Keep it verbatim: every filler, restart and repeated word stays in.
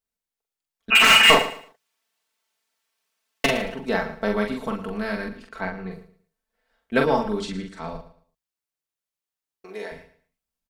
แก้ทุกอย่างไปไว้ที่คนตรงหน้านั้นอีกครั้งหนึ่งแล้วมองดูชีวิตเขาเหนื่อย